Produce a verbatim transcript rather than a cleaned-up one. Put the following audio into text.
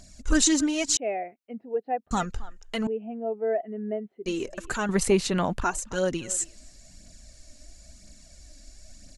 pushes me a chair into which I plump, and we hang over an immensity of conversational possibilities.